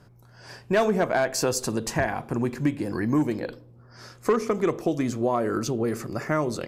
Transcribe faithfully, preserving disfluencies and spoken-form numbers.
Now we have access to the tap and we can begin removing it. First, I'm going to pull these wires away from the housing.